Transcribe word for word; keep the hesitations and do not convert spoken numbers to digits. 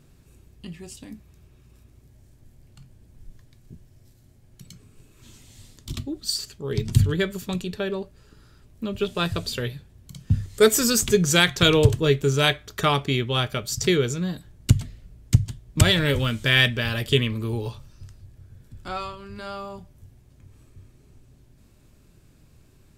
Interesting. Oops, three. Did three have the funky title? No, just Black Ops three. That's just the exact title, like the exact copy of Black Ops two, isn't it? My internet went bad, bad. I can't even Google. Oh, no.